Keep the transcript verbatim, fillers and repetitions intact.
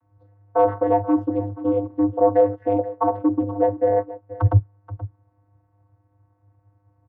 Entre la possibilité de convertir en utilisateur.